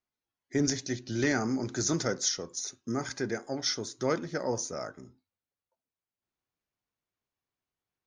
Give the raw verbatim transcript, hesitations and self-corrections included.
Hinsichtlich Lärm- und Gesundheitsschutz machte der Ausschuss deutliche Aussagen.